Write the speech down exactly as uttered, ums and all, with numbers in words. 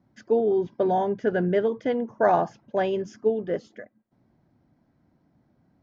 schools belong to the Middleton Cross Plains School District.